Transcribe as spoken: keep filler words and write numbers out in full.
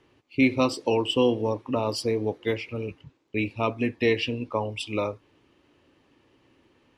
He has also worked as a vocational rehabilitation counsellor.